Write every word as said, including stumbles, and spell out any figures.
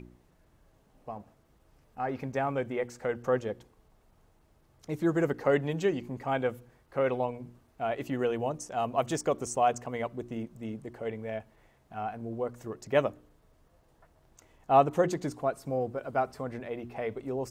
bump. Uh, you can download the Xcode project. If you're a bit of a code ninja, you can kind of code along uh, if you really want. Um, I've just got the slides coming up with the, the, the coding there, uh, and we'll work through it together. Uh, the project is quite small, but about two hundred eighty K, but you'll also